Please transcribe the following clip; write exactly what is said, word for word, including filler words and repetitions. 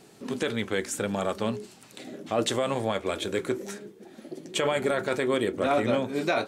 puternic pe extremaraton. Altceva nu vă mai place decât cea mai grea categorie, practic, da, da, nu? Da,